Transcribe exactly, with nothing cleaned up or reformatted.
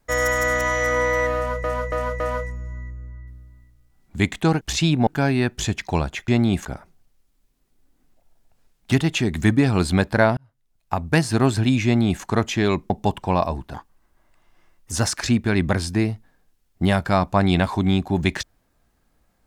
Viktor Přímoka je předškolačka. Dědeček vyběhl z metra a bez rozhlížení vkročil pod kola auta. Zaskřípěly brzdy, nějaká paní na chodníku vykřikla.